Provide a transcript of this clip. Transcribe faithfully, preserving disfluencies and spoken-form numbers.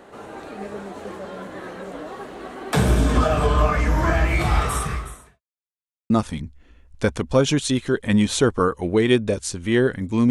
Nothing, that the pleasure-seeker and usurper awaited that severe and gloomy